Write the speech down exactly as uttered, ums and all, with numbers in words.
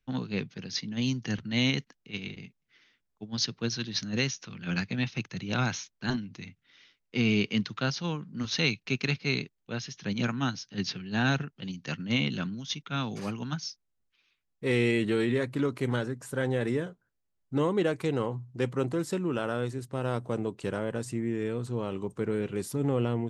Como que, pero si no hay internet, eh, ¿cómo se puede solucionar esto? La verdad que me afectaría bastante. Eh, en tu caso, no sé, ¿qué crees que puedas extrañar más? ¿El celular, el internet, la música o algo más? Eh, yo diría que lo que más extrañaría, no, mira que no. De pronto el celular a veces para cuando quiera ver así videos o algo, pero de resto no, la música.